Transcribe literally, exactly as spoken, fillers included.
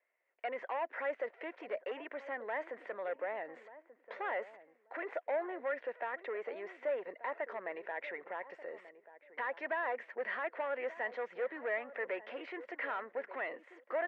and is all priced at fifty to eighty percent less than similar brands. Plus, Quince only works with factories that use safe and ethical manufacturing practices. Pack your bags with high-quality essentials you'll be wearing for vacations to come with Quince. Go to